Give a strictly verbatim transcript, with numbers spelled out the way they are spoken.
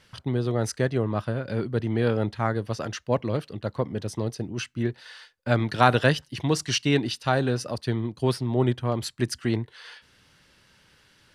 mir sogar 'n Schedule mache, äh, über die mehreren Tage, was an Sport läuft und da kommt mir das neunzehn Uhr Spiel, ähm, grade recht. Ich muss gestehen, ich teile es auf dem großen Monitor am Splitscreen